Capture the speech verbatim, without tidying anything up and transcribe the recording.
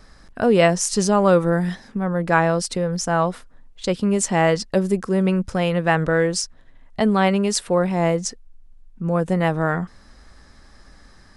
"Oh yes, 'tis all over," murmured Giles to himself, shaking his head over the glooming plain of embers, and lining his forehead more than ever.